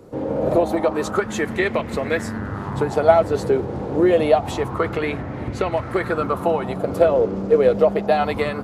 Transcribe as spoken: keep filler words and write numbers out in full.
Of course, we've got this quick shift gearbox on this, so it allows us to really upshift quickly, somewhat quicker than before. And you can tell, here we are, drop it down again.